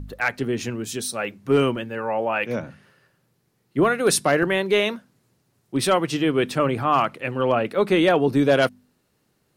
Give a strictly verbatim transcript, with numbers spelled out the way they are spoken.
Activision was just like, boom, and they were all like, yeah. you want to do a Spider-Man game? We saw what you did with Tony Hawk, and we're like, okay, yeah, we'll do that after